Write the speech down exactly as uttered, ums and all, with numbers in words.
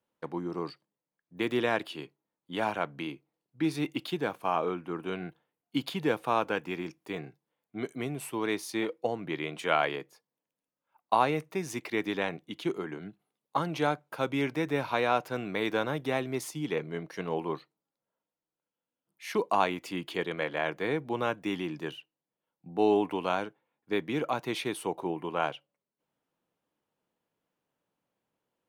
buyurur. Dediler ki, Ya Rabbi, bizi iki defa öldürdün, iki defa da dirilttin. Mü'min Suresi on birinci ayet. Ayette zikredilen iki ölüm, ancak kabirde de hayatın meydana gelmesiyle mümkün olur. Şu ayet-i kerimelerde buna delildir. Boğuldular ve bir ateşe sokuldular.